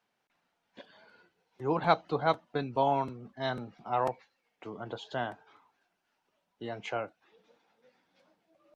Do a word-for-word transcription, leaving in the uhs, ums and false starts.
You would have to have been born an Arab to understand, he answered.